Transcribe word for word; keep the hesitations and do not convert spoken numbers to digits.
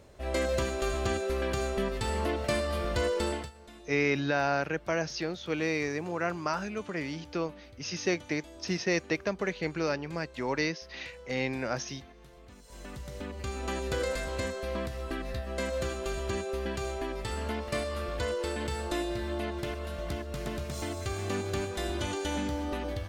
Eh, la reparación suele demorar más de lo previsto y si se, detec- si se detectan, por ejemplo, daños mayores en así.